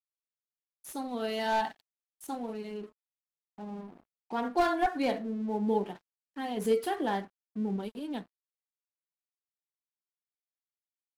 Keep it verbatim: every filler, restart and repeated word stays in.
Xong rồi, à, xong rồi, ờ, Quán quân lớp Việt mùa một à? Hay là Giấy Trất là mùa mấy ấy nhỉ?